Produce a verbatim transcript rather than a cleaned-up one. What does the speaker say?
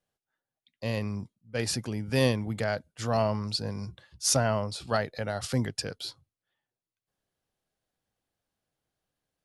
And basically then we got drums and sounds right at our fingertips.